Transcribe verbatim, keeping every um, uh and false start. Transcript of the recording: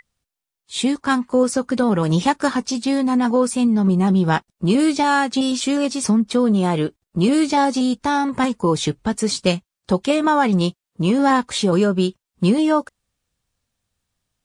州間高速道路にひゃくはちじゅうななごうせんの南はニュージャージー州エジソン町にあるニュージャージーターンパイクを出発して時計回りにニューアーク市及びニューヨーク